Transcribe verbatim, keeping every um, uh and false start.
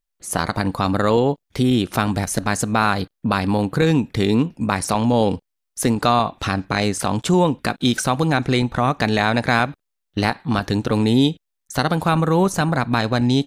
สารพันความรู้ที่ฟังแบบสบายๆบ่ายโมงครึ่งถึงบ่ายสองโมงซึ่งก็ผ่านไปสองช่วงกับอีกสองผลงานเพลงเพราะกันแล้วนะครับและมาถึงตรงนี้สารพันความรู้สำหรับบ่ายวันนี้